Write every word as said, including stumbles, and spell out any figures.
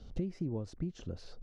Stacy was speechless.